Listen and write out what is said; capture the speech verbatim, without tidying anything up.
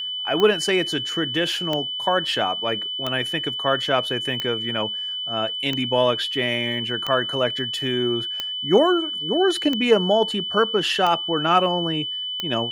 I wouldn't say it's a traditional card shop. Like when I think of card shops, I think of, you know, uh, Indie Ball Exchange or Card Collector two. Your, yours can be a multi-purpose shop where not only, you know,